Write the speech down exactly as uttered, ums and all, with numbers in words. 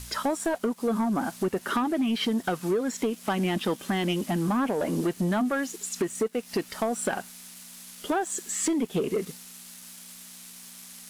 Tulsa, Oklahoma, with a combination of real estate financial planning and modeling with numbers specific to Tulsa, plus syndicated.